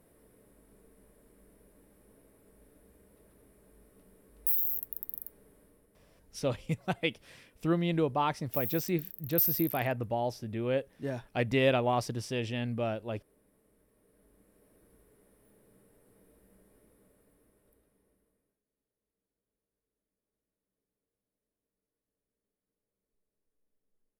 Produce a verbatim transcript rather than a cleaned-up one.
So he like threw me into a boxing fight just see if, just to see if I had the balls to do it. Yeah. I did. I lost a decision, but like